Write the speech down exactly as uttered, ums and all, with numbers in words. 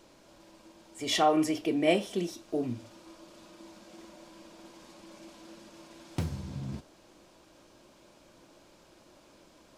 Sie schauen sich gemächlich um.